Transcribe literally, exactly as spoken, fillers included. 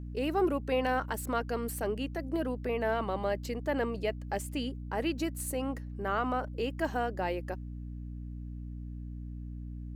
एवं रूपेण अस्माकं सङ्गीतज्ञरूपेण मम चिन्तनं यत् अस्ति अरिजित् सिङ्ग् नाम एकः गायकः